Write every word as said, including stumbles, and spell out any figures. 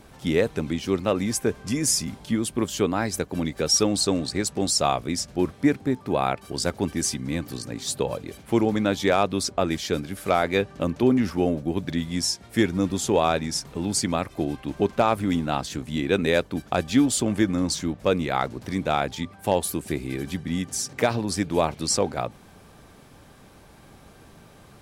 que é também jornalista, disse que os profissionais da comunicação são os responsáveis por perpetuar os acontecimentos na história. Foram homenageados Alexandre Fraga, Antônio João Hugo Rodrigues, Fernando Soares, Lucimar Couto, Otávio Inácio Vieira Neto, Adilson Venâncio Paniago Trindade, Fausto Ferreira de Brites, Carlos Eduardo Salgado.